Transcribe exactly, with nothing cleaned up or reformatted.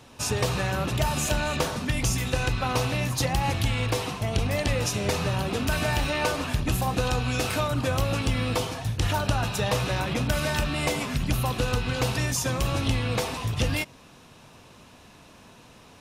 Sit down, got some mixy love on his jacket, ain't in his head now. You marry him, your father will condone you. How about that now? You marry me, your father will disown you.